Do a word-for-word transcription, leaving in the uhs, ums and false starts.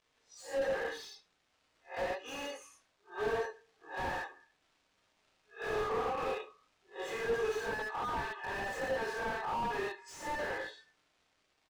Sinners, at ease with them. The ruling, the Jews were set on and set aside all the sinners.